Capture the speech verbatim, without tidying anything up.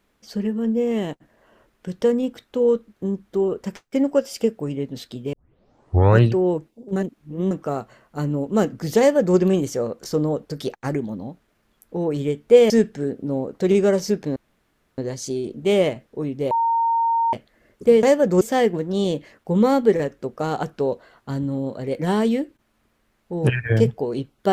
それはね、豚肉と、うんと、たけのこ私結構入れるの好きで、あ Right. と、ま、なんか、あの、まあ、具材はどうでもいいんですよ。その時あるものを入れて、スープの、鶏ガラスープの出汁で、お湯で、で、具材はどう最後に、ごま油とか、あと、あの、あれ、ラー油を結構いっぱい